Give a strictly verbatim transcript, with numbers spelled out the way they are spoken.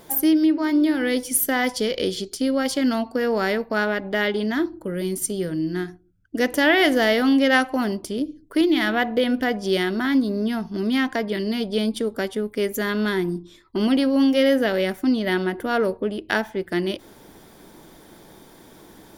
Asiimibwa nnyo olw'ekisa kye, ekitiibwa kye n'okwewaayo kw'abadde alina ku lw'ensi yonna. Guterres ayongerako nti Queen abadde mpagi y'amaanyi nnyo mu myaka gyonna egy'enkyukakyuka ez'amaanyi omuli Bungereza we yafunira amatwale okuli Africa ne